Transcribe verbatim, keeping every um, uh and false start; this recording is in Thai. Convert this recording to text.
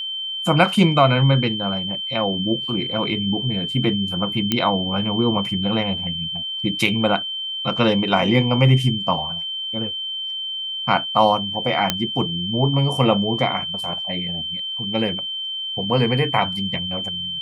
สำนักพิมพ์ตอนนั้นมันเป็นอะไรนะ L Book หรือ แอล เอ็น Book เนี่ยที่เป็นสำนักพิมพ์ที่เอาไลท์โนเวลมาพิมพ์แรกๆในไทยนะคือเจ๊งไปละแล้วก็เลยมีหลายเรื่องก็ไม่ได้พิมพ์ต่อนะก็เลยขาดตอนพอไปอ่านญี่ปุ่นมูดมันก็คนละมูดกับอ่านภาษาไทยอะไรอย่างเงี้ยคุณก็เลยแบบผมก็เลยไม่ได้ตามจริงจังแล้วจัง